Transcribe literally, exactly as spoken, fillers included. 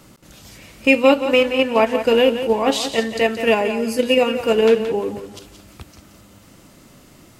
He worked mainly in watercolor, gouache and tempera, usually on colored board.